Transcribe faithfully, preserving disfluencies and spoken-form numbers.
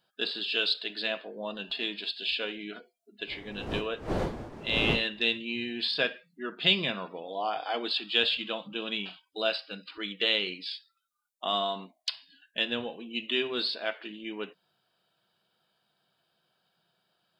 This is just example one and two just to show you that you're going to do it. And then you set your ping interval. I, I would suggest you don't do any less than three days. Um, and then what you do is after you would